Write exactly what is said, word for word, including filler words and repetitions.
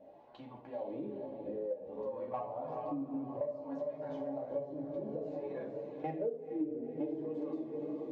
aqui no Piauí, é, do Ibamar, mais ou menos na próxima quinta-feira.